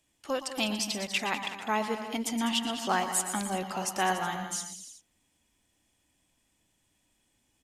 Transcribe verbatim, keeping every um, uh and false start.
P U T aims to attract private international flights and low-cost airlines.